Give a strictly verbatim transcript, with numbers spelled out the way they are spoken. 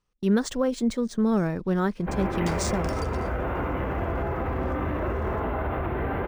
You must wait until tomorrow when I can take you myself.